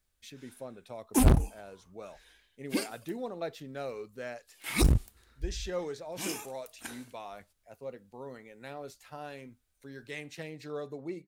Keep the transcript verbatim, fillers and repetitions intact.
should be fun to talk about as well. Anyway, I do want to let you know that this show is also brought to you by Athletic Brewing, and now it's time for your game changer of the week.